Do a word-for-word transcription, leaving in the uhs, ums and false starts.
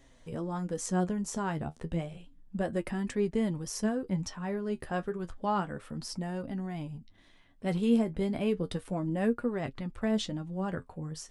along the southern side of the bay, but the country then was so entirely covered with water from snow and rain that he had been able to form no correct impression of watercourse